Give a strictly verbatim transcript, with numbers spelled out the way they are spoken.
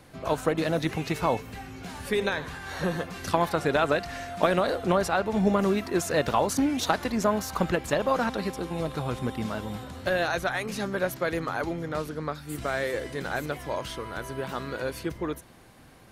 auf radio energy punkt t v. Vielen Dank. Traumhaft, dass ihr da seid. Euer neu, neues Album Humanoid ist äh, draußen. Schreibt ihr die Songs komplett selber oder hat euch jetzt irgendjemand geholfen mit dem Album? Äh, also eigentlich haben wir das bei dem Album genauso gemacht wie bei den Alben davor auch schon. Also wir haben äh, vier Produzenten